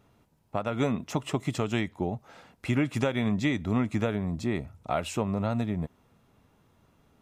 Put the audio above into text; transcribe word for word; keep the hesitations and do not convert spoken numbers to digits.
바닥은 촉촉히 젖어 있고 비를 기다리는지 눈을 기다리는지 알 수 없는 하늘이네.